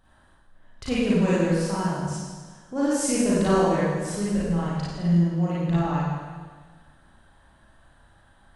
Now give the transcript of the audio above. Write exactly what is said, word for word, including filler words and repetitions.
Taken away their silence, let us see the dull air that sleep at night and in the morning die.